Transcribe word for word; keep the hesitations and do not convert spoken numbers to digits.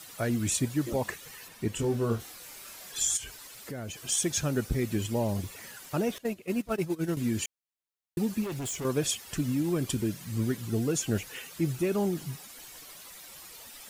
I received your book. It's over, gosh, six hundred pages long. And I think anybody who interviews you, it would be a disservice to you and to the, the listeners if they don't